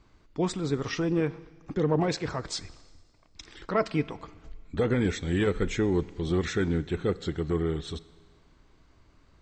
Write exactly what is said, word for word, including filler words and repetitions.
после завершения первомайских акций. Краткий итог. Да, конечно. Я хочу вот по завершению тех акций, которые